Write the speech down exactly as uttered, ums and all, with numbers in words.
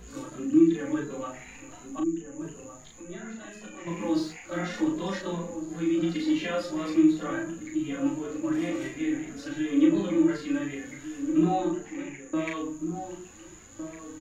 Дмитрий Быкова. У меня начинается такой вопрос. Хорошо, то, что вы видите сейчас, вас не устраивает. И я могу это понять, я верю, и, к сожалению, не буду в России, наверное. Но, э, но